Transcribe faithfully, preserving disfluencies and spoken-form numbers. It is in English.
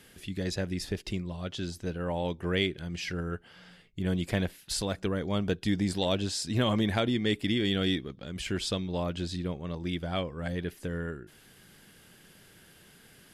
If you guys have these fifteen lodges that are all great, I'm sure, you know, and you kind of select the right one, but do these lodges, you know, I mean, how do you make it even? You know, you, I'm sure some lodges you don't want to leave out, right? If they're,